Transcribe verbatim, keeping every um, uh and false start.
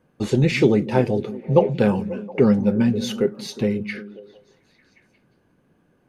It was initially titled "Meltdown" during the manuscript stage.